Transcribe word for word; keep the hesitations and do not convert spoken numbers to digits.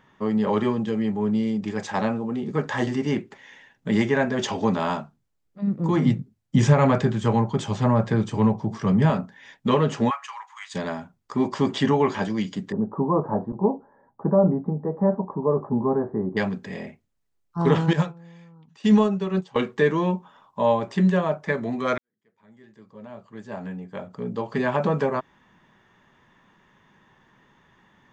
너희니 어려운 점이 뭐니, 네가 잘하는 거 뭐니, 이걸 다 일일이 얘기를 한 다음에 적어놔. 음, 음, 그 이, 음. 이 사람한테도 적어놓고 저 사람한테도 적어놓고 그러면 너는 종합적으로 보이잖아. 그, 그 기록을 가지고 있기 때문에 그걸 가지고 그 다음 미팅 때 계속 그거를 근거로 해서 얘기하면 돼. 그러면 아, 팀원들은 절대로 어, 팀장한테 뭔가를 이렇게 반기를 들거나 그러지 않으니까 그, 너 그냥 하던 대로